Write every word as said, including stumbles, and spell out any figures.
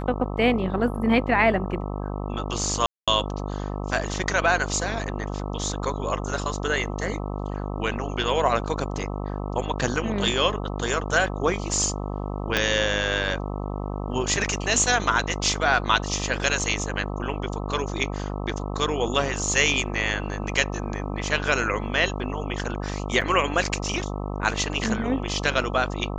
كوكب تاني، خلاص دي نهاية العالم كده. م- بالظبط. فالفكره بقى نفسها ان الف- بص كوكب الارض ده خلاص بدأ ينتهي، وانهم بيدوروا على كوكب تاني. فهم كلموا امم. طيار، الطيار ده كويس، و وشركة ناسا ما عادتش بقى ما عادتش شغالة زي زمان. كلهم بيفكروا في ايه؟ بيفكروا والله ازاي ن- ن- نجد ن- نشغل العمال بانهم يخل... يعملوا عمال كتير علشان يخلوهم امم. يشتغلوا بقى في ايه،